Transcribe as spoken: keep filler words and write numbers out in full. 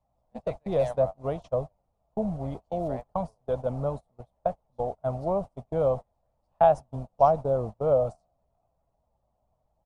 It appears that Rachel, whom we all consider the most respectable and worthy girl, has been quite the reverse.